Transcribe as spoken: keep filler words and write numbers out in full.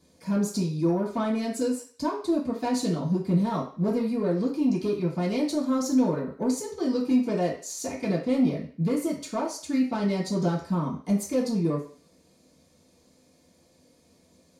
comes to your finances, talk to a professional who can help. Whether you are looking to get your financial house in order or simply looking for that second opinion, visit trust tree financial dot com and schedule your